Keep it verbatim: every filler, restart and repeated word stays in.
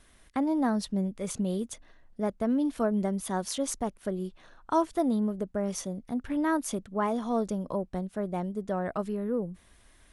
an announcement is made, let them inform themselves respectfully of the name of the person and pronounce it while holding open for them the door of your room.